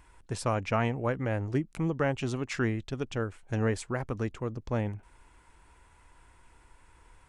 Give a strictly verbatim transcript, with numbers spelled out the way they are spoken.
They saw a giant white man leap from the branches of a tree to the turf and race rapidly toward the plane.